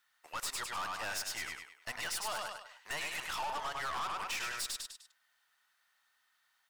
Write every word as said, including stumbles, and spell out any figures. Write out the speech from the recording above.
What's in your podcast queue? And guess what? Now you can call them on your auto insurance